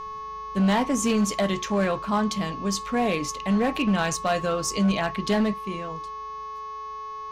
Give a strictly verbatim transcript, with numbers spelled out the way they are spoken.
The magazine's editorial content was praised and recognized by those in the academic field.